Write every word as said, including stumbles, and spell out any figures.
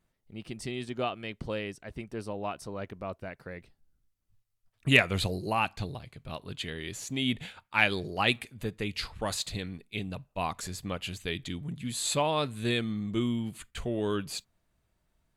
and he continues to go out and make plays, I think there's a lot to like about that, Craig. Yeah, there's a lot to like about L'Jarius Sneed. I like that they trust him in the box as much as they do. When you saw them move towards